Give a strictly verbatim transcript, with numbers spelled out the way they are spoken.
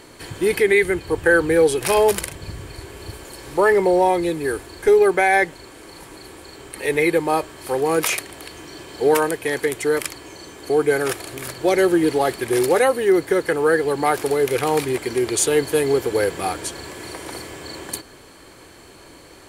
You can even prepare meals at home, bring them along in your cooler bag, and eat them up for lunch or on a camping trip for dinner, whatever you'd like to do. Whatever you would cook in a regular microwave at home, you can do the same thing with a wave box.